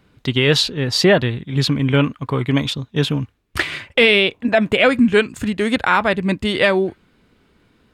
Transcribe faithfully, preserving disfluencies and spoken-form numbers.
D G S øh, ser det ligesom en løn at gå i gymnasiet, S U'en? Øh, jamen, det er jo ikke en løn, fordi det er jo ikke et arbejde, men det er jo